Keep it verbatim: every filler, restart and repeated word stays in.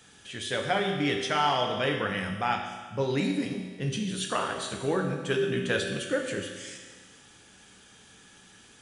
Yourself, how do you be a child of Abraham? By believing in Jesus Christ, according to the New Testament scriptures.